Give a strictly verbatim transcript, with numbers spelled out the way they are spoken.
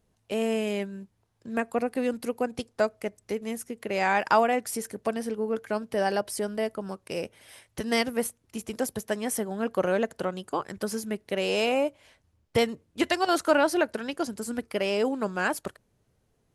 Em, Me acuerdo que vi un truco en TikTok que tienes que crear. Ahora, si es que pones el Google Chrome, te da la opción de como que tener ves- distintas pestañas según el correo electrónico. Entonces me creé. ten- Yo tengo dos correos electrónicos, entonces me creé uno más, porque